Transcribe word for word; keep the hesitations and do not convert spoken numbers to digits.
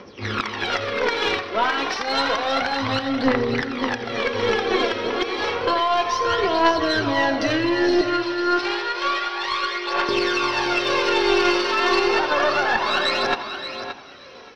Like some other men do, like some other men do.